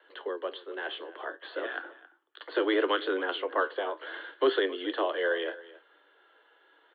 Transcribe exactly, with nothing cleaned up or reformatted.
tour a bunch of the national parks. So, yeah. so we hit a bunch of the national parks out, mostly in the Utah area.